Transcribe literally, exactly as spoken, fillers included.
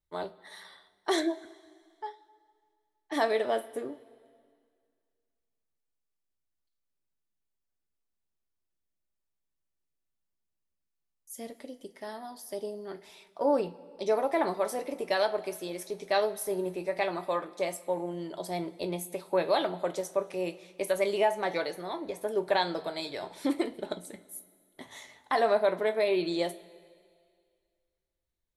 Mal. A ver, vas tú. Ser criticada o ser ignorada. Uy, yo creo que a lo mejor ser criticada, porque si eres criticado significa que a lo mejor ya es por un, o sea, en, en este juego, a lo mejor ya es porque estás en ligas mayores, ¿no? Ya estás lucrando con ello. Entonces, a lo mejor preferirías